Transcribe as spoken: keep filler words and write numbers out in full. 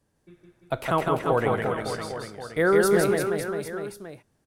Account reporting. Errors may